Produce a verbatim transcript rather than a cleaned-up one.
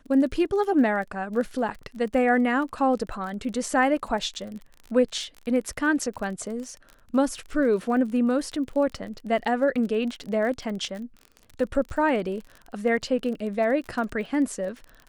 When the people of America reflect that they are now called upon to decide a question which, in its consequences, must prove one of the most important that ever engaged their attention, the propriety of their taking a very comprehensive,